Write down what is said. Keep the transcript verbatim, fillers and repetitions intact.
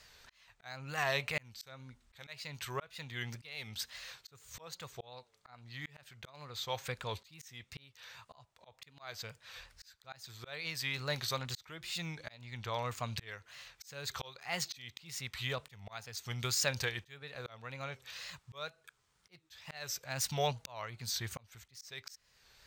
and lag and some connection interruption during the games. So first of all, um, you have to download a software called T C P Op- Optimizer. So guys, it's very easy. Link is on the description, and you can download from there. So it's called S G T C P Optimizer. It's Windows seven thirty-two bit as I'm running on it, but it has a small bar. You can see from fifty-six